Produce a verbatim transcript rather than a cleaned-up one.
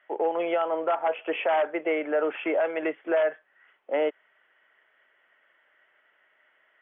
Onun yanında Haçlı Şəbi deyirlər, o Şiə milislər. E,